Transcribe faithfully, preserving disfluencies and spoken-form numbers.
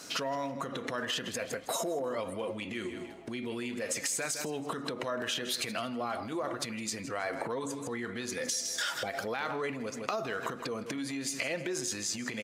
Strong crypto partnership is at the core of what we do. We believe that successful crypto partnerships can unlock new opportunities and drive growth for your business. By collaborating with other crypto enthusiasts and businesses, you can